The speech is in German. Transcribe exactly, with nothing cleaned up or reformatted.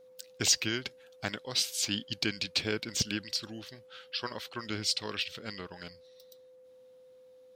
Es gilt, eine Ostsee-Identität ins Leben zu rufen, schon aufgrund der historischen Veränderungen.